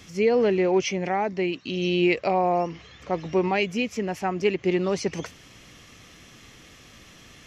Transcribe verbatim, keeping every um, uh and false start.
сделали, очень рады. И э, как бы мои дети на самом деле переносят